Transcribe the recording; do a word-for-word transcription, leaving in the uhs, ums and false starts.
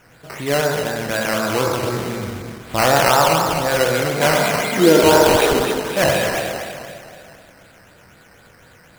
Here and I am working Feierabend, mehr oder weniger. Ja,